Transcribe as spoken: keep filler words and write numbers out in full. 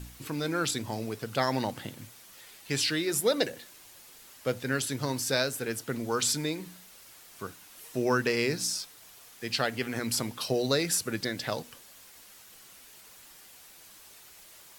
from the nursing home with abdominal pain. History is limited, but the nursing home says that it's been worsening for four days. They tried giving him some Colace, but it didn't help.